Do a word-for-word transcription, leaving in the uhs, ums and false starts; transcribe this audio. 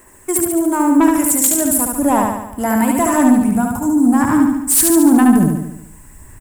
फेस्टनि उनाव माखासे सोलोंसाफोरा लानाय दाहारनि बिबांखौ नुना आं सोमोनांदों।